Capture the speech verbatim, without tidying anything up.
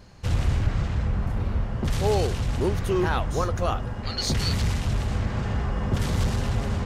Hold. Move to house. One o'clock. Understood.